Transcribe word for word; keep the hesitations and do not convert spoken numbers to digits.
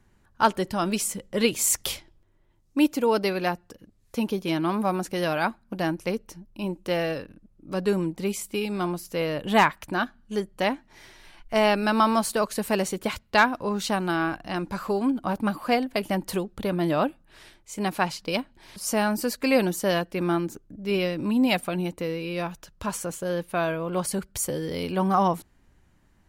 alltid ta en viss risk. Mitt råd är väl att tänka igenom vad man ska göra ordentligt. Inte vara dumdristig, man måste räkna lite. Eh, men man måste också fälla sitt hjärta och känna en passion och att man själv verkligen tror på det man gör, sin affärsidé. Sen så skulle jag nog säga att det man, det, min erfarenhet är ju att passa sig för att låsa upp sig i långa av.